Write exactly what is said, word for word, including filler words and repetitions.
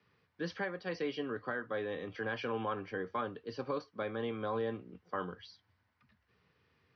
This privatization, required by the International Monetary Fund, is opposed by many Malian farmers.